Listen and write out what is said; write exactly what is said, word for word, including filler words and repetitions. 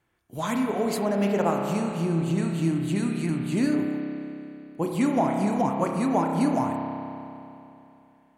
Why do you always want to make it about you, you, you, you, you, you, you? What you want, you want, what you want, you want.